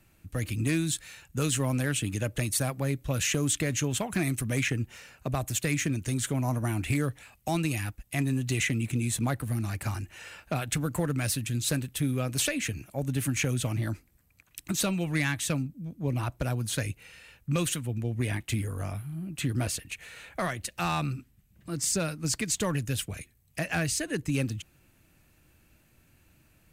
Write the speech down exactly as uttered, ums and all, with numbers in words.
breaking news. Those are on there, so you get updates that way, plus show schedules, all kind of information about the station and things going on around here on the app. And in addition, you can use the microphone icon uh, to record a message and send it to uh, the station, all the different shows on here. And some will react, some will not, but I would say most of them will react to your uh, to your message. All right, um, let's uh, let's get started this way. I said at the end of